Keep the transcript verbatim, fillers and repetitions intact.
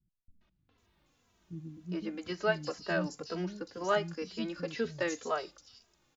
Я тебе дизлайк поставил, потому что ты лайкает. Я не хочу ставить лайк.